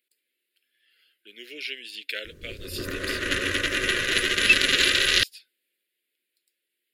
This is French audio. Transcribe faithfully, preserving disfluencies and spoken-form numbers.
Le nouveau jeu musical part d'un système similaire.